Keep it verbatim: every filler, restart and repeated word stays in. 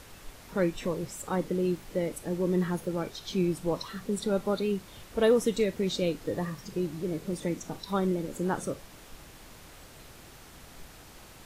pro-choice. I believe that a woman has the right to choose what happens to her body, but I also do appreciate that there has to be, you know, constraints about time limits and that sort of